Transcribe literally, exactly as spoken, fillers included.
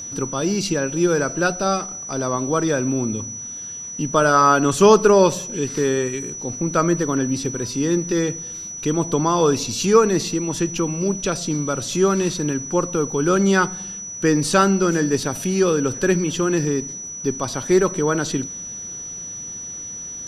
Nuestro país y al Río de la Plata a la vanguardia del mundo. Y para nosotros, este, conjuntamente con el vicepresidente, que hemos tomado decisiones y hemos hecho muchas inversiones en el puerto de Colonia, pensando en el desafío de los tres millones de, de pasajeros que van a circular.